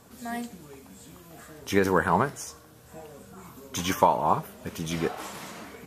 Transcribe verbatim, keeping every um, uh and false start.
Nine. Did you guys wear helmets? Did you fall off? Like, did you get...